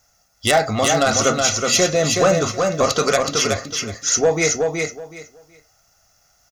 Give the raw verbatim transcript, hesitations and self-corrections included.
Jak można, Jak zrobić, można zrobić siedem błędów, błędów ortograficznych w słowie, słowie